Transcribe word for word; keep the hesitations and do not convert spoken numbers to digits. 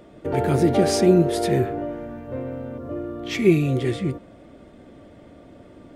because it just seems to change as you